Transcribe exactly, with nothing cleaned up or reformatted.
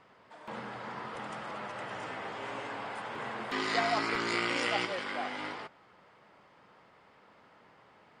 Siamo a venticinque questa.